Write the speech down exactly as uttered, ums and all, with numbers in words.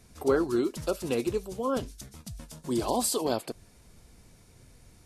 square root of negative one. We also have to